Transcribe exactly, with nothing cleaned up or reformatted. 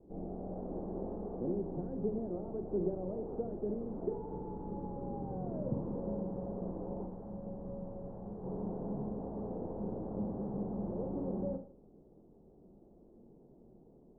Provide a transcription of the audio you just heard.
And he's charging in. Robertson got a late start, and he scores!